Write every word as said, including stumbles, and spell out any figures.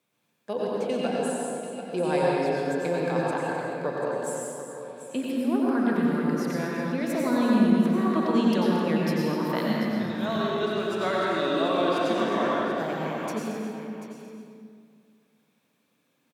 But with tubas, the Ohio Newsroom's Erin Gottsacker reports. If you're part of an orchestra, here's a line you probably don't hear too often. The melody of this one starts in the lowest tuba part.